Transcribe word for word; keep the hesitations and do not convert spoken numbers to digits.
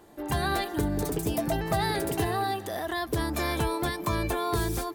Ay, no nos dimos cuenta y de repente yo me encuentro en tu